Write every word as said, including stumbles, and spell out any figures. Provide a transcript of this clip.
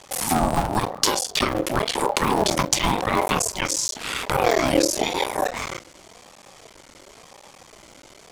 So what discount would you bring to the table, Festus? I see you.